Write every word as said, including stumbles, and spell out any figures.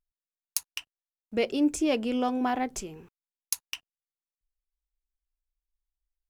Be intie gi long' ma rateng'?